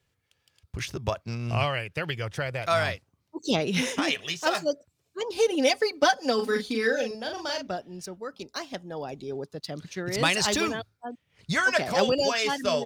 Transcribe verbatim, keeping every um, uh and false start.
Push the button. All right, there we go. Try that. All now. right. Okay. Hi, Lisa. I was like, I'm hitting every button over here, and none of my buttons are working. I have no idea what the temperature it's is. Minus two. You're okay, in a cold place, though.